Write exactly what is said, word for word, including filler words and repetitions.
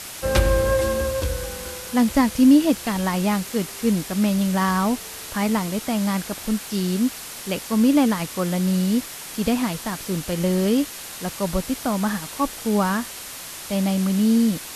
หลังจากที่มีเหตุการณ์หลายอย่างเกิดขึ้นกับแม่หญิงลาวภายหลังได้แต่งงานกับคนจีนและก็มีหลายๆกรณีที่ได้หายสาบสูญไปเลยแล้วก็บ่ติดต่อมาหาครอบครัวแต่ในมื้อนี้